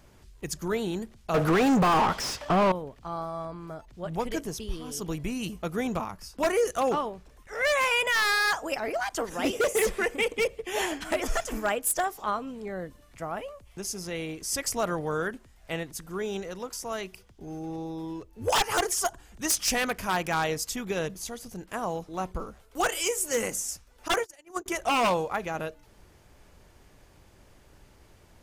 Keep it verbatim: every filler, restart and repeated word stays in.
It's green. A green box. Oh, um, what, what could, could this be? possibly be? A green box. What is? Oh. Oh. Raina! Wait, are you allowed to write? Are you allowed to write stuff on your drawing? This is a six-letter word, and it's green. It looks like... What? How did... So this Chamakai guy is too good. It starts with an L. Leper. What is this? How does anyone get... Oh, I got it.